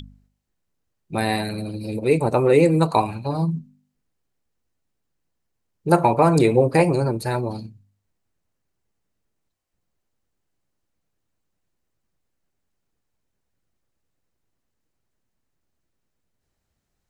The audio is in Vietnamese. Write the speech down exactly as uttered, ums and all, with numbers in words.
Mà lý khoa tâm lý nó còn có nó còn có nhiều môn khác nữa, làm sao mà.